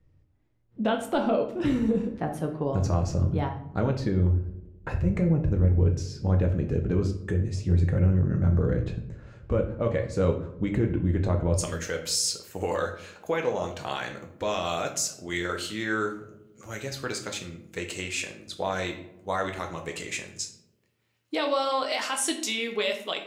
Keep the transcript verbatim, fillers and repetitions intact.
That's the hope. That's so cool. That's awesome. Yeah. I went to, I think I went to the Redwoods. Well, I definitely did, but it was goodness years ago. I don't even remember it. But okay, so we could we could talk about summer trips for quite a long time, but we are here. Well, I guess we're discussing vacations. Why why are we talking about vacations? Yeah, well, it has to do with like